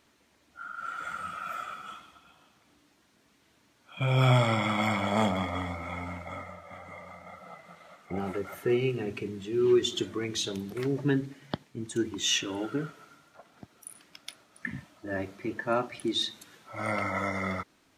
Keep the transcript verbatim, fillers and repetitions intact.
Now the thing I can do is to bring some movement into his shoulder. Then I pick up his